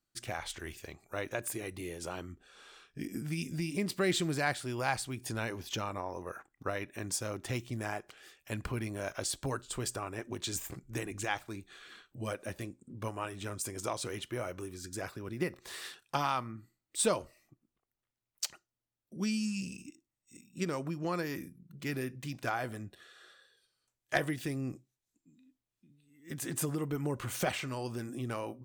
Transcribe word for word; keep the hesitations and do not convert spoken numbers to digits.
castery thing, right? That's the idea. Is I'm the the inspiration was actually Last Week Tonight with John Oliver, right? And so taking that and putting a, a sports twist on it, which is then exactly what I think Bomani Jones thing is also H B O, I believe, is exactly what he did. Um, so we, you know, we want to get a deep dive and everything. It's it's a little bit more professional than, you know,